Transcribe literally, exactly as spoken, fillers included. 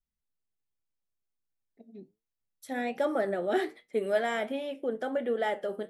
อืมใช่ก็เหมือนแบบว่าถึงเวลาที่คุณต้องไปดูแลตัวคุณ